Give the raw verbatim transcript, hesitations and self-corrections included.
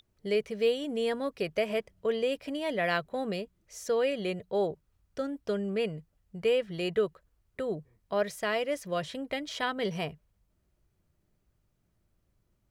Lethwei नियमों के तहत उल्लेखनीय लड़ाकों में सोए लिन ओ, तुन तुन मिन, डेव लेडुक, टू और साइरस वॉशिंगटन शामिल हैं।